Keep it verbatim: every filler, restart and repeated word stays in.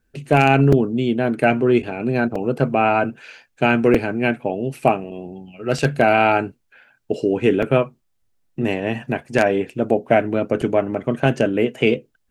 การนู่นนี่นั่นการบริหารงานของรัฐบาลการบริหารงานของฝั่งราชการโอ้โหเห็นแล้วก็แหมหนักใจระบบการเมืองปัจจุบันมันค่อนข้างจะเละเทะ